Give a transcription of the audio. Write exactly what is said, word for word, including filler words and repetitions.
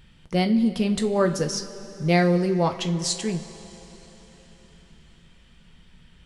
Then he came towards us, narrowly watching the street.